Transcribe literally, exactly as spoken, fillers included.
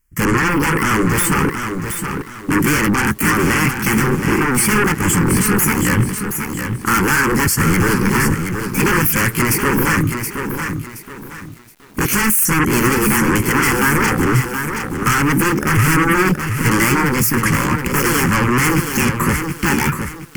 Förvandlar Andersson, vurderbara tandläkare och okända personer som säger. Alla andra säger ungar, till och med fröken i skolan. I klassen är ligan lite mellanrum. Arvid och Henry är längre såklart och Eva och Melker kortare.